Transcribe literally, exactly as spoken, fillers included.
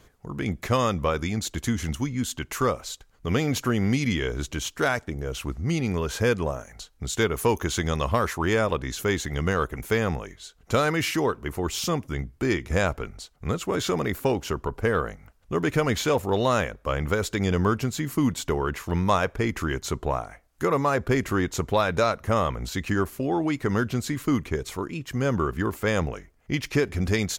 We're being conned by the institutions we used to trust. The mainstream media is distracting us with meaningless headlines instead of focusing on the harsh realities facing American families. Time is short before something big happens, and that's why so many folks are preparing. They're becoming self-reliant by investing in emergency food storage from My Patriot Supply. Go to my patriot supply dot com and secure four-week emergency food kits for each member of your family. Each kit contains